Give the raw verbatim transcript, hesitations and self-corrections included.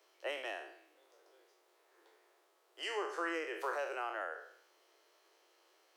Amen. You were created for heaven on earth.